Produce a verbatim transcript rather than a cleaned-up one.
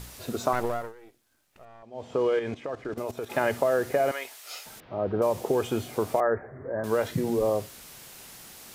Basani Lattery. Uh, I'm also an instructor at Middlesex County Fire Academy. Uh, develop courses for fire and rescue uh,